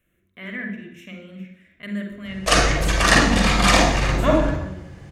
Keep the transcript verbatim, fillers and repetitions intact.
energy change and the planetary. Oh.